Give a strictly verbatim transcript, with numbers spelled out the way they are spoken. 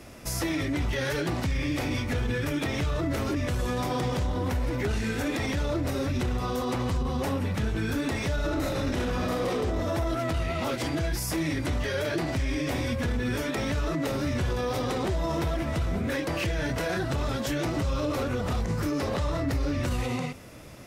Seni geldi gönül yanıyor, gönül yanıyor, gönül yanıyor. Hacı mevsimi geldi gönül yanıyor. Mekke'de hacılar hakkı anıyor.